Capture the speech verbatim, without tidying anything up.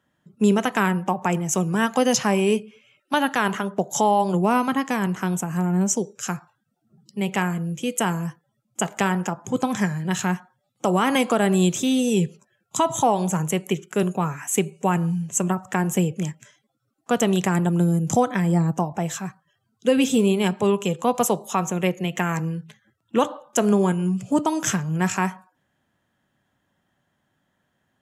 มีมาตรการต่อไปเนี่ยส่วนมากก็จะใช้มาตรการทางปกครองหรือว่ามาตรการทางสาธารณสุขค่ะในการที่จะจัดการกับผู้ต้องหานะคะแต่ว่าในกรณีที่ครอบครองสารเสพติดเกินกว่าสิบวันสำหรับการเสพเนี่ยก็จะมีการดำเนินโทษอาญาต่อไปค่ะด้วยวิธีนี้เนี่ยโปรตุเกสก็ประสบความสำเร็จในการลดจำนวนผู้ต้องขังนะคะ